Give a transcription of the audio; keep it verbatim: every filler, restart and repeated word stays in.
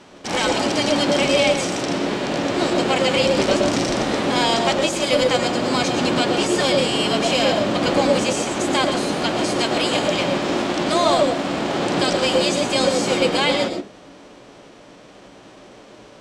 Правда, никто не будет проверять. Ну, до поры до времени, возможно. Подписывали вы там эту бумажку, не подписывали, и вообще по какому здесь статусу, как вы сюда приехали. Но, как бы, если делать все легально,